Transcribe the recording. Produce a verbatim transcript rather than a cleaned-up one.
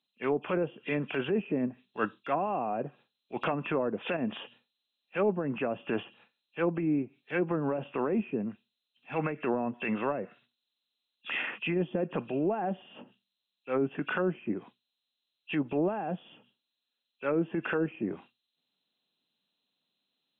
It will put us in position where God will come to our defense. He'll bring justice. He'll be, he'll bring restoration. He'll make the wrong things right. Jesus said to bless those who curse you. To bless those who curse you.